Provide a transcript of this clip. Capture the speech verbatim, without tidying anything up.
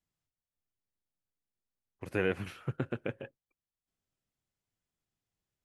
Por teléfono.